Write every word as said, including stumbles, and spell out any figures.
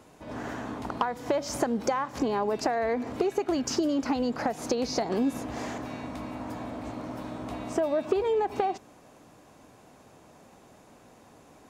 our fish some Daphnia, which are basically teeny tiny crustaceans. So we're feeding the fish